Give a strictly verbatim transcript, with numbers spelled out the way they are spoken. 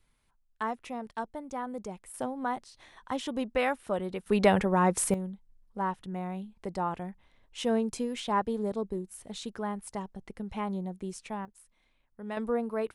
I've tramped up and down the deck so much I shall be barefooted if we don't arrive soon, laughed Mary, the daughter, showing two shabby little boots as she glanced up at the companion of these tramps, remembering great